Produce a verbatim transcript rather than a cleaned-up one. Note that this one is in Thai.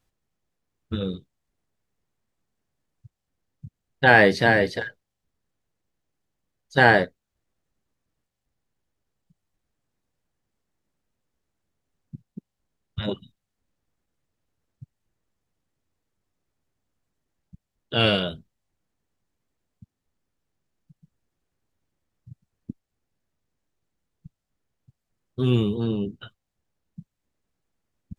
อืมใช่ใช่ใช่ใช่อืมเอออืมอืม